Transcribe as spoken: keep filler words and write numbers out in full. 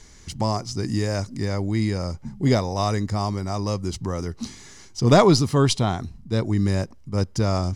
response that, yeah, yeah, we uh, we got a lot in common. I love this brother. So that was the first time that we met. But uh,